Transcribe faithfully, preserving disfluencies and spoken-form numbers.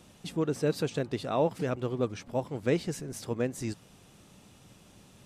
Ich wurde es selbstverständlich auch. Wir haben darüber gesprochen, welches Instrument Sie